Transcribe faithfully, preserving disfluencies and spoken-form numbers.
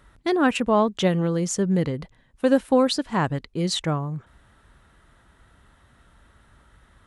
and Archibald generally submitted, for the force of habit is strong.